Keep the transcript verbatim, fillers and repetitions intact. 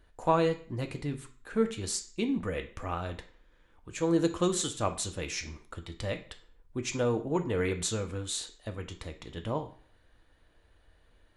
quiet, negative, courteous, inbred pride, which only the closest observation could detect, which no ordinary observers ever detected at all.